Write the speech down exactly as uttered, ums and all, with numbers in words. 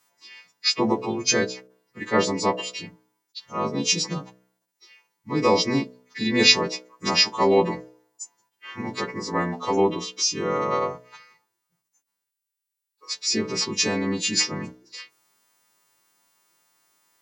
Чтобы получать при каждом запуске разные числа, мы должны перемешивать нашу колоду, ну, так называемую колоду с, псе... с псевдослучайными числами.